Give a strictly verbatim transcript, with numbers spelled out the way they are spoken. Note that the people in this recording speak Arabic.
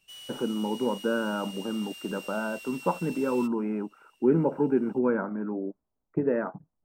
في الموضوع ده مهم وكده، فتنصحني بإيه، أقول له إيه وإيه المفروض إن هو يعمله كده يعني؟